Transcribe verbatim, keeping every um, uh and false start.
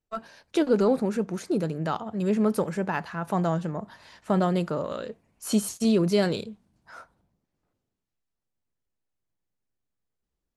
这个德国同事不是你的领导，你为什么总是把他放到什么放到那个信息邮件里？